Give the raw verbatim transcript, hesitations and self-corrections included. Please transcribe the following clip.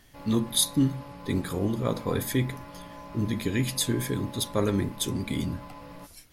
nutzten den Kronrat häufig, um die Gerichtshöfe und das Parlament zu umgehen.